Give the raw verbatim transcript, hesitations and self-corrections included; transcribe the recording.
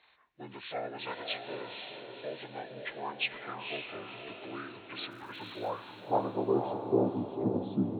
When the thaw was at its full, all the mountain torrents became vocal with the glee of disimprisoned life, running away from boulders to the sea.